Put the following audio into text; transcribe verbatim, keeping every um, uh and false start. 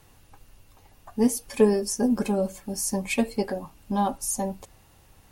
This proves that growth was centrifugal, not centripetal.